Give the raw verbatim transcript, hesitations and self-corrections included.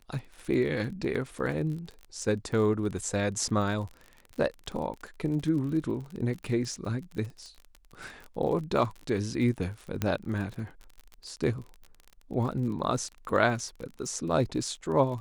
I fear, dear friend, said Toad with a sad smile, that talk can do little in a case like this, or doctors either, for that matter. Still, one must grasp at the slightest straw,